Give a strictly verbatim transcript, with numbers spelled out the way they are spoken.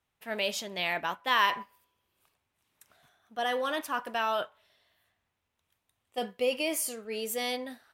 information there about that. But I want to talk about the biggest reason